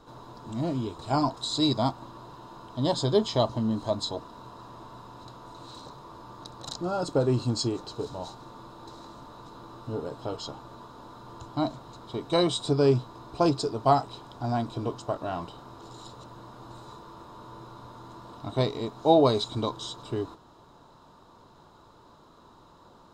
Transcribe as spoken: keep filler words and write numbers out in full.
Yeah, you can't see that. And yes, I did sharpen my pencil. That's better, you can see it a bit more. A little bit closer. Right, so it goes to the plate at the back and then conducts back round. Okay, it always conducts through